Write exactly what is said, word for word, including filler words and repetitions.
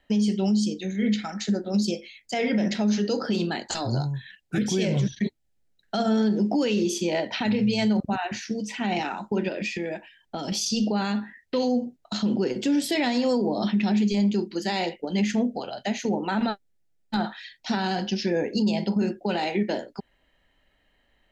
那些东西，就是日常吃的东西，在日本超市都可以买到的，哦、而且就是，呃，贵一些。它这边的话，蔬菜啊，或者是呃西瓜都很贵。就是虽然因为我很长时间就不在国内生活了，但是我妈妈啊，她就是一年都会过来日本。